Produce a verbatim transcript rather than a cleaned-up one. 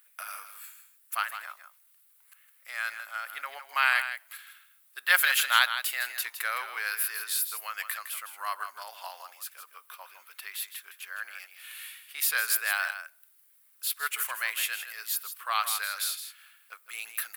of finding out. And, uh, you know, my the definition I tend to go with is the one that comes from Robert Mulholland. He's got a book called Invitation to a Journey. And he says that spiritual formation is the process of being